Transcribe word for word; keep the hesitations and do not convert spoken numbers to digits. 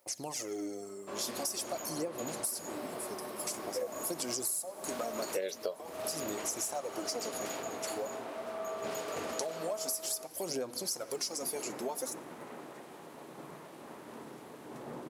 Franchement, je j'y pensé, je sais pas, hier, vraiment, je me suis dit, oui, en fait, je te pense ça. En fait, je, je sens que bah, ma tête, mais c'est ça la bonne chose à faire, tu vois. Dans moi, je sais, je sais pas pourquoi, j'ai l'impression que c'est la bonne chose à faire, je dois faire ça.